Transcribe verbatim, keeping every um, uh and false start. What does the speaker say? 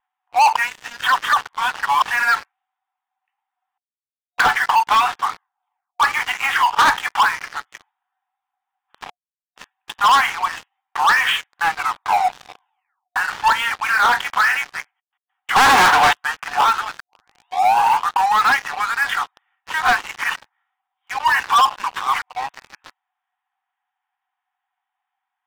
Okay, trup, trup, let's go to them. Country called Boston. When did Israel occupy the country? Starting with British ended up going. And for years we didn't occupy anything. China had the West Bank, and it wasn't all the overnight, it wasn't Israel. You guys, you weren't involved in the political war.